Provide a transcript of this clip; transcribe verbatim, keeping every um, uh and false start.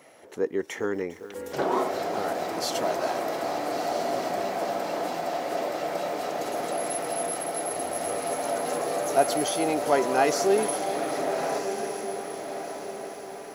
that you're turning. All right, let's try that. That's machining quite nicely.